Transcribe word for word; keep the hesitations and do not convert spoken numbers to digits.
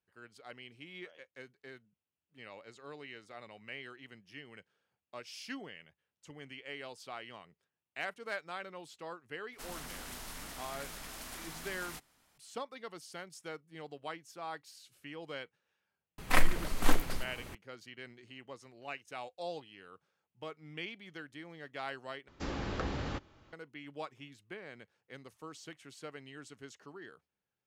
records. I mean, he, right. uh, uh, you know, as early as, I don't know, May or even June, a shoo-in to win the A L Cy Young. After that nine and oh start, very ordinary. Uh, is there something of a sense that, you know, the White Sox feel that maybe it was dramatic because he didn't, he wasn't lights out all year, but maybe they're dealing a guy right now going to be what he's been in the first six or seven years of his career?